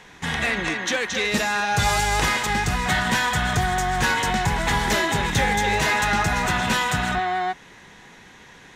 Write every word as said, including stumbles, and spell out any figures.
And you jerk it out.